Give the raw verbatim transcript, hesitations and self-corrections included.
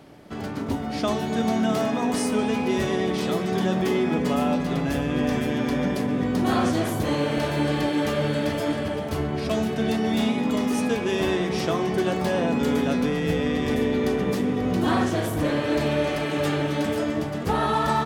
Chante mon âme ensoleillée, chante la vie me pardonnait. Majesté. Chante les nuits constellées, chante la terre lavée. Majesté.